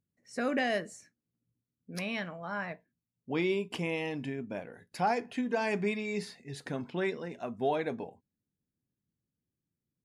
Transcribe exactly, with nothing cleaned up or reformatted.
Sodas. Man alive. We can do better. Type two diabetes is completely avoidable.